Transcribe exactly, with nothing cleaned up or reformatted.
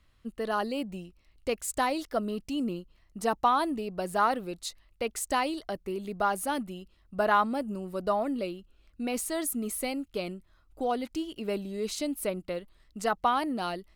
ਮੰਤਰਾਲੇ ਦੀ textile committee ਨੇ Japan ਦੇ ਬਾਜ਼ਾਰ ਵਿੱਚ ਟੈਕਸਟਾਈਲ ਅਤੇ ਲਿਬਾਸਾਂ ਦੀ ਬਰਾਮਦ ਨੂੰ ਵਧਾਉਣ ਲਈ ਮੈਸਰਜ਼ ਨਿਸੇਨ ਕੇਨ ਕੁਆਲਿਟੀ ਇਵੈਲੂਏਸ਼ਨ ਸੈਂਟਰ, ਜਾਪਾਨ ਨਾਲ